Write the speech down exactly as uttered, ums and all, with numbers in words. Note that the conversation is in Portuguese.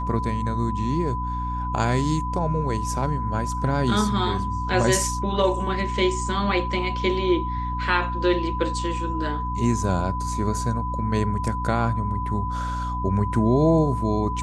proteína do dia, aí toma um whey, sabe? Mais pra isso Aham. mesmo. Às vezes Mas, pula alguma refeição, aí tem aquele rápido ali pra te ajudar. exato, se você não comer muita carne, ou muito, ou muito ovo, ou